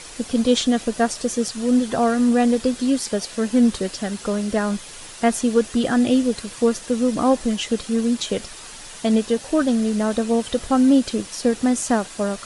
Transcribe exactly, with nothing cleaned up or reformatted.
The condition of Augustus's wounded arm rendered it useless for him to attempt going down, as he would be unable to force the room open should he reach it, and it accordingly now devolved upon me to exert myself for our